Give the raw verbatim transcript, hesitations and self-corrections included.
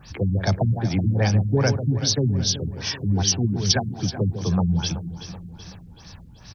Sei capace di dare ancora più senso alle sue esatte sottomangi.